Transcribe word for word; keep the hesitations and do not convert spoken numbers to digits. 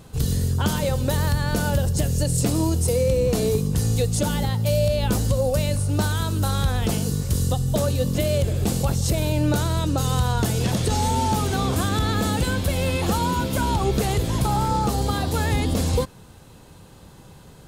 I am out of chances to take. You try to influence my mind, but all you did was change my mind. I don't know how to be heartbroken.